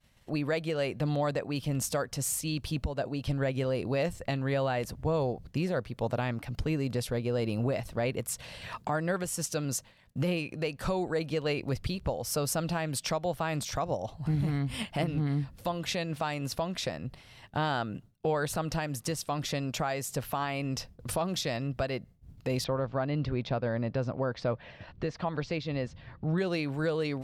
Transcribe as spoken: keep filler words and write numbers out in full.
we regulate, the more that we can start to see people that we can regulate with and realize, whoa, these are people that I'm completely dysregulating with, right? It's our nervous systems, they they co-regulate with people. So sometimes trouble finds trouble mm-hmm. and mm-hmm. function finds function. Um, or sometimes dysfunction tries to find function, but it they sort of run into each other and it doesn't work. So this conversation is really, really,